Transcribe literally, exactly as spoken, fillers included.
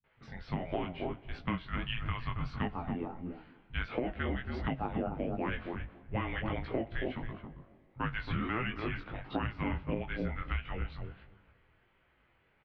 So much, especially that it does us discover more. Yes, how can we discover more about life when we don't talk to each other? Right, this humanity is comprised of all these individuals